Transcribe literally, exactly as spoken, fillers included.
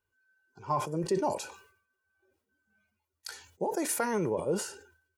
and half of them did not. What they found was